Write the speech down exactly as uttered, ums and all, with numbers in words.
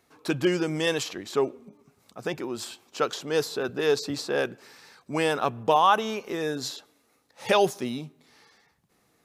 to do the ministry. So I think it was Chuck Smith said this. He said, when a body is healthy,